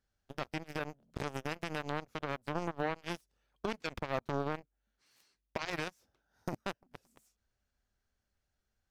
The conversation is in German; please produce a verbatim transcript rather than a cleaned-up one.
Und nachdem sie dann Präsidentin der neuen Föderation geworden ist und Imperatorin, beides, das ist